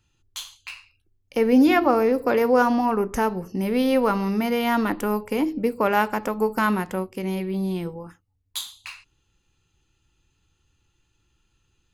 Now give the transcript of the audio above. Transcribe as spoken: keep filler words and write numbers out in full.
Ebinyeebwa bwe bikolebwamu olutabu ne biyiibwa mu mmere y'amatooke bikola akatogo k'amatooke n'ebinyeebwa.